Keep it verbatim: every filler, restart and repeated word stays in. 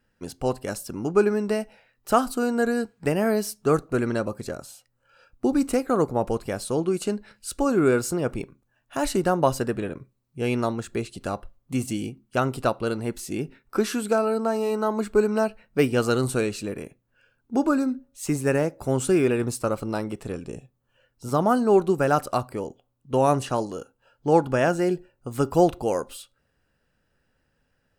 Podcast'ın bu bölümünde Taht Oyunları Daenerys dört bölümüne bakacağız. Bu bir tekrar okuma podcast olduğu için spoiler uyarısını yapayım. Her şeyden bahsedebilirim. Yayınlanmış beş kitap, dizi, yan kitapların hepsi, Kış Rüzgarlarından yayınlanmış bölümler ve yazarın söyleşileri. Bu bölüm sizlere konsey üyelerimiz tarafından getirildi. Zaman Lordu Velat Akyol, Doğan Şallı, Lord Bayazel, The Cold Corpse,